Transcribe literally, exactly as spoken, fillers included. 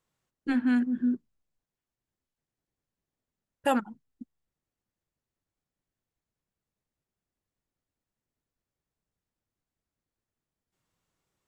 Hı hı hı. Hı. Tamam.